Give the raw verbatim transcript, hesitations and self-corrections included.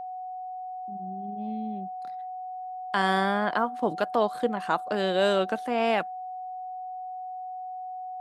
อืมอ่าเอ้าผมก็โตขึ้นนะครับเออเออก็แซ่บ